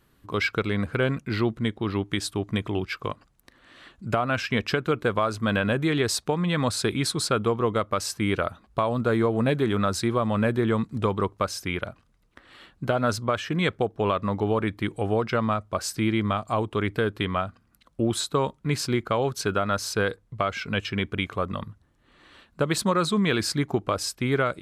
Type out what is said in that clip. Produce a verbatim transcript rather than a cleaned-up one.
Goškrlin Hren, župnik u župi Stupnik Lučko. Današnje četvrte vazmene nedjelje spominjemo se Isusa dobroga pastira, pa onda i ovu nedjelju nazivamo nedjeljom dobrog pastira. Danas baš i nije popularno govoriti o vođama, pastirima, autoritetima. Usto, ni slika ovce danas se baš ne čini prikladnom. Da bismo razumjeli sliku pastira